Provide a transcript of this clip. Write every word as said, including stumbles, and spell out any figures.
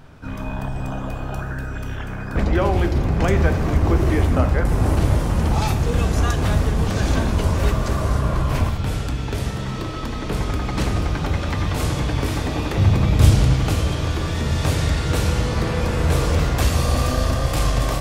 The only place that we could be stuck at.